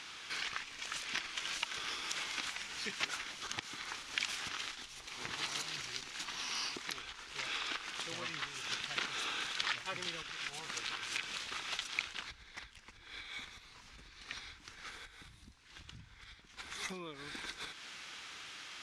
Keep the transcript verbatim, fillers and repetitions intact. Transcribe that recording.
So what do you do to protect it? How do we don't get more of it? Hello.